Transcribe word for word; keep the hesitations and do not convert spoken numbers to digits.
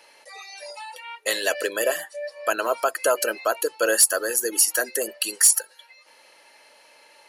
En la primera, Panamá pacta otro empate pero esta vez de visitante en Kingston.